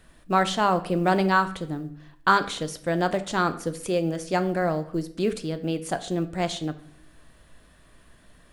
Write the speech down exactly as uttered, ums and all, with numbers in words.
Marshal came running after them, anxious for another chance of seeing this young girl whose beauty had made such an impression upon him.